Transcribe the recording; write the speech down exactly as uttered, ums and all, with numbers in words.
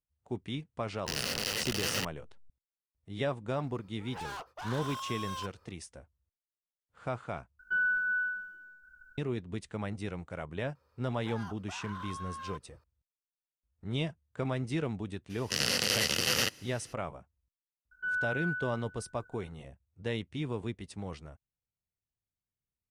Купи, пожалуйста, себе самолет. Я в Гамбурге видел новый Челленджер триста. Ха-ха. Планирует быть командиром корабля на моем будущем бизнес-джоте. Не, командиром будет Леха, я справа. Вторым то оно поспокойнее, да и пиво выпить можно.